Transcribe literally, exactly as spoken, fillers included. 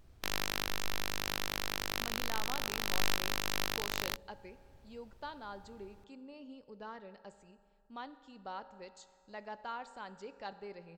ਮਹਿਲਾਵਾਂ ਦੇ ਹੌਸਲੇ, ਕੌਸ਼ਲ ਅਤੇ ਯੋਗਤਾ ਨਾਲ ਜੁੜੇ ਕਿੰਨੇ ਹੀ ਉਦਾਹਰਣ ਅਸੀਂ ਮਨ ਕੀ ਬਾਤ ਵਿੱਚ ਲਗਾਤਾਰ ਸਾਂਝੇ ਕਰਦੇ ਰਹੇ।